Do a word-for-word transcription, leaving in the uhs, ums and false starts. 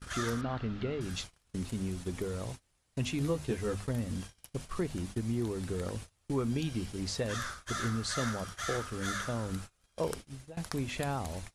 "You are not engaged," continued the girl, and she looked at her friend, a pretty, demure girl, who immediately said, but in a somewhat faltering tone, "Oh, that we shall."